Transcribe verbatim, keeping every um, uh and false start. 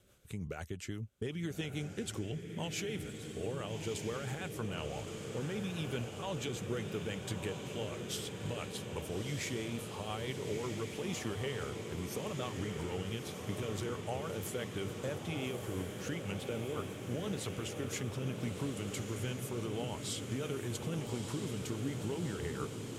looking back at you. Maybe you're thinking, it's cool, I'll shave it, or I'll just wear a hat from now on, or maybe even, I'll just break the bank to get plugs. But before you shave, hide, or replace your hair, have you thought about regrowing it? Because there are effective F D A-approved treatments that work. One is a prescription clinically proven to prevent further loss. The other is clinically proven to regrow your hair.